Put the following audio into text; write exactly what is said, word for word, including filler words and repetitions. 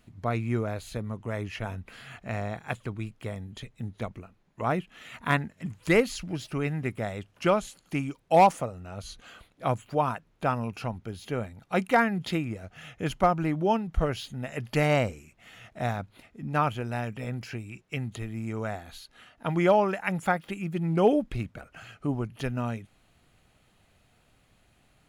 by U S immigration uh, at the weekend in Dublin, right? And this was to indicate just the awfulness of what Donald Trump is doing. I guarantee you, there's probably one person a day uh, not allowed entry into the U S. And we all, in fact, even know people who would deny